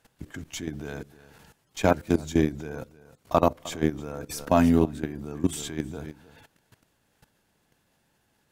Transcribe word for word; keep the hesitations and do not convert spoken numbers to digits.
Kürtçeydi, Çerkezceydi, Arapçaydı, İspanyolcaydı, Rusçaydı.